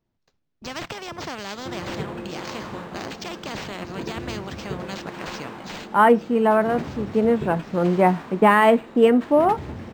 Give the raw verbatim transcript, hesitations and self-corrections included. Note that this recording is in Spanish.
Ya ves que habíamos hablado de hacer un viaje juntas. Ya hay que hacerlo, ya me urge unas vacaciones. Ay, sí, la verdad sí tienes razón, ya, ya es tiempo